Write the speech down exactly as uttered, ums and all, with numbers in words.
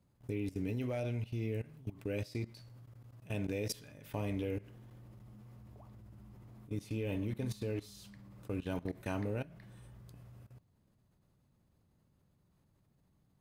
There is the menu button here, you press it and the S Finder is here, and you can search, for example, camera.